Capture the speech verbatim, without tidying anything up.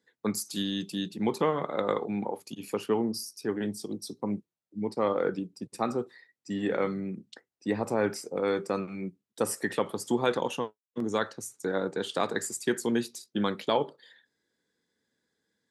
Und die die die Mutter, äh, um auf die Verschwörungstheorien zurückzukommen, die Mutter äh, die die Tante, die, ähm die hat halt, äh, dann das geglaubt, was du halt auch schon gesagt hast, der der Staat existiert so nicht, wie man glaubt.